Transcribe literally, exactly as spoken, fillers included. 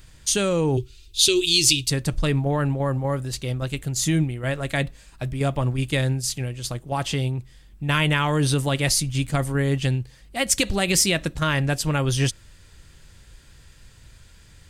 so so easy to to play more and more and more of this game. Like, it consumed me, right? Like, I'd I'd be up on weekends, you know, just like watching nine hours of like S C G coverage, and I'd skip Legacy at the time. That's when I was just